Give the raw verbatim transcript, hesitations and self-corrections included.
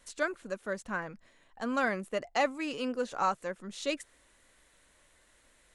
drunk for the first time and learns that every English author from Shakespeare